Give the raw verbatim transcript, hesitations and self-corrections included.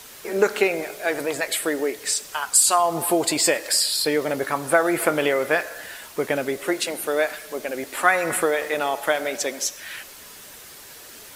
looking over these next three weeks at Psalm forty-six. So you're going to become very familiar with it. We're going to be preaching through it. We're going to be praying through it in our prayer meetings.